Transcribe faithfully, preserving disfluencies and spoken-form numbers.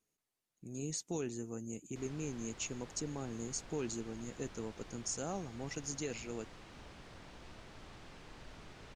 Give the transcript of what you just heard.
Неиспользование или менее чем оптимальное использование этого потенциала может сдерживать